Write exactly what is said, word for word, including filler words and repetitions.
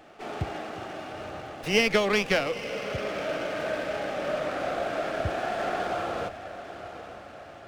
Diego Rico.